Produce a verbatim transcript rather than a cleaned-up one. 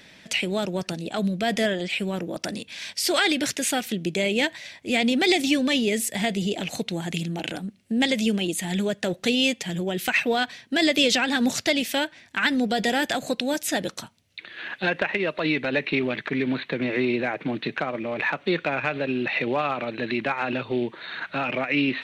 حوار وطني أو مبادرة للحوار الوطني. سؤالي باختصار في البداية، يعني ما الذي يميز هذه الخطوة هذه المرة؟ ما الذي يميزها؟ هل هو التوقيت؟ هل هو الفحوى؟ ما الذي يجعلها مختلفة عن مبادرات أو خطوات سابقة؟ تحية طيبة لك ولكل مستمعي إذاعة مونتي كارلو. الحقيقة هذا الحوار الذي دعا له الرئيس